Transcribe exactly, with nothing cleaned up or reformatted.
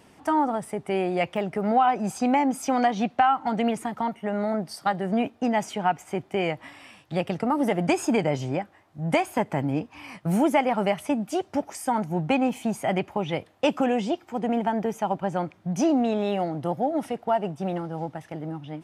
C'était il y a quelques mois, ici même. Si on n'agit pas, en deux mille cinquante, le monde sera devenu inassurable. C'était il y a quelques mois. Vous avez décidé d'agir. Dès cette année, vous allez reverser dix pour cent de vos bénéfices à des projets écologiques. Pour deux mille vingt-deux, ça représente dix millions d'euros. On fait quoi avec dix millions d'euros, Pascal Demurger ?